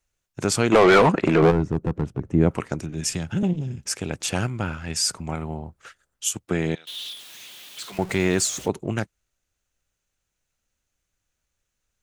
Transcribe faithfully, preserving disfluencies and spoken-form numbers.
Entonces hoy lo veo y lo veo desde otra perspectiva, porque antes decía, "Ay, es que la chamba es como algo súper, es como que es ot- una